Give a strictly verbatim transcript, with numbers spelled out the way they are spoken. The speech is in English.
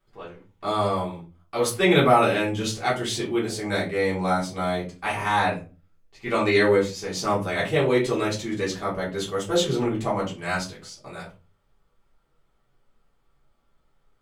Pleasure. Um, I was thinking about it, and just after sit, witnessing that game last night, I had to get on the airwaves to say something. I can't wait till next Tuesday's Compact Discourse, especially because I'm going to be talking about gymnastics on that.